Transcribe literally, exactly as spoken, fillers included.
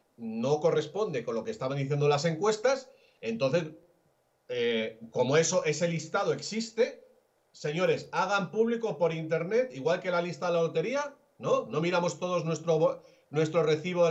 no corresponde con lo que estaban diciendo las encuestas, entonces, eh, como eso, ese listado existe, señores, hagan público por internet, igual que la lista de la lotería, ¿no? No miramos todos nuestro, nuestro recibo